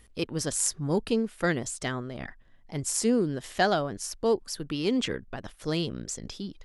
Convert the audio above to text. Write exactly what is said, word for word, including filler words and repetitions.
It was a smoking furnace down there, and soon the felloe and spokes would be injured by the flames and heat.